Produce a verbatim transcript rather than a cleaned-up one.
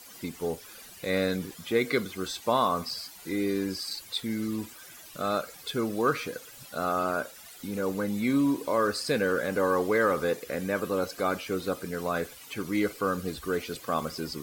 people. And Jacob's response is to uh, to worship. Uh, you know, when you are a sinner and are aware of it, and nevertheless God shows up in your life to reaffirm his gracious promises,